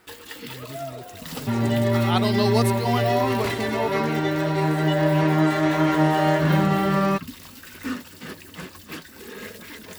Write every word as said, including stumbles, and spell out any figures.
I don't know what's going on, what came over me.